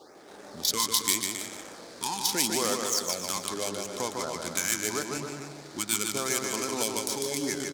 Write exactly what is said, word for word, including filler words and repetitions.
Mussorgsky, all three works by Doctor on his program today, they were written within a period of a little over four years.